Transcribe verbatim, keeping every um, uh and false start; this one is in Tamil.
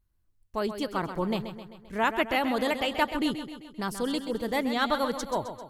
பைத்தியக்கார பொண்ணே, ராக்கெட்ட முதல்ல டைட்டா புடி. நான் சொல்லி கொடுத்தத ஞாபகம் வச்சுக்கோ.